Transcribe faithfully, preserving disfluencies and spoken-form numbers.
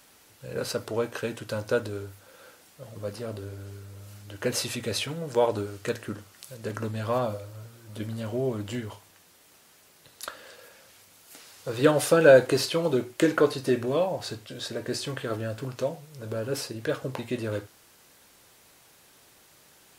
Et là, ça pourrait créer tout un tas de, on va dire, de, de calcification, voire de calcul, d'agglomérats de minéraux durs. Vient enfin la question de quelle quantité boire. C'est la question qui revient tout le temps. Et ben là, c'est hyper compliqué d'y répondre.